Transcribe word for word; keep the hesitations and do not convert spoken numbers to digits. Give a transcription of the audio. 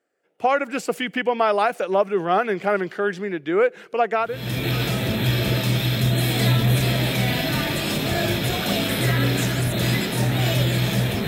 Part of just a few people in my life that love to run and kind of encouraged me to do it, but I got it.